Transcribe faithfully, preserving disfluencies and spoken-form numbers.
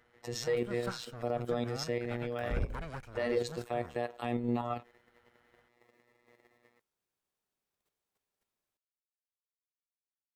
to say this, but I'm going to say it anyway. That is the fact that I'm not